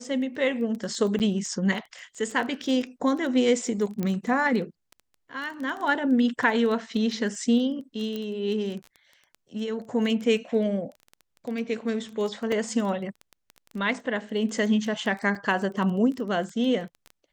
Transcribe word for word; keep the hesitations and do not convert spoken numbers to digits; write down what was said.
você me pergunta sobre isso, né? Você sabe que quando eu vi esse documentário, ah, na hora me caiu a ficha assim e, e eu comentei com comentei com meu esposo, falei assim, olha, mais pra frente, se a gente achar que a casa tá muito vazia,